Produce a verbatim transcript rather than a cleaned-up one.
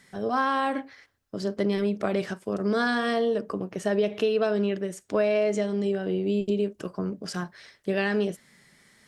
graduar, o sea, tenía mi pareja formal, como que sabía qué iba a venir después, ya dónde iba a vivir, y, o, como- o sea, llegar a mi